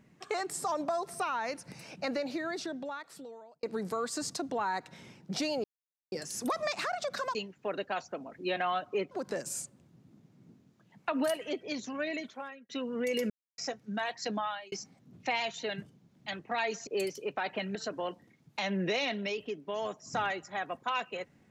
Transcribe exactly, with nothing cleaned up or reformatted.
Hits on both sides. And then here is your black floral. It reverses to black. Genius. What made, how did you come up for the customer, you know, it with this? Well, it is really trying to really maximize fashion, and price is, if I can, miserable, and then make it both sides have a pocket.